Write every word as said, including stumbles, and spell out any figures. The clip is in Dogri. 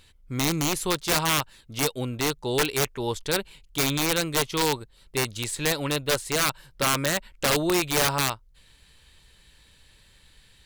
में नेईं सोचेआ हा जे उं'दे कोल एह् टोस्टर केइयें रंगें च होग ते जिसलै उ'नें दस्सेआ तां में टऊ होई गेआ हा।